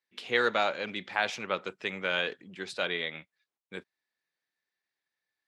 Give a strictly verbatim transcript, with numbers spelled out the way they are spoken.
care about and be passionate about the thing that you're studying.